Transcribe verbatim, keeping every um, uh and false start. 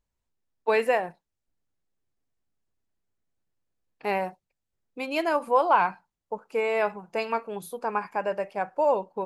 Pois é, é. Menina, eu vou lá, porque eu tenho uma consulta marcada daqui a pouco.